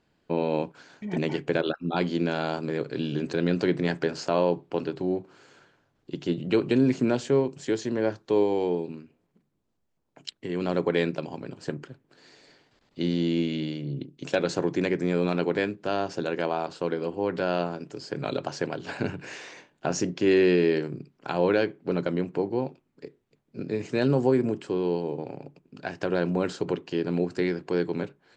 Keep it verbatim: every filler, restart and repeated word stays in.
o tenía que esperar las máquinas, medio- el entrenamiento que tenías pensado, ponte tú. Y que yo, yo en el gimnasio sí o sí me gasto eh, una hora cuarenta más o menos, siempre. Y, y claro, esa rutina que tenía de una hora cuarenta se alargaba sobre dos horas, entonces no, la pasé mal. Así que ahora, bueno, cambié un poco. Eh, En general no voy mucho a esta hora de almuerzo porque no me gusta ir después de comer.